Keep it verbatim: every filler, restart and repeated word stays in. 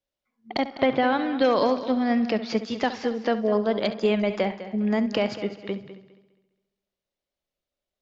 Эппэтэҕим дуо ол туһунан кэпсэтии тахсыбыта буоллар этиэм этэ, умнан кээспиппин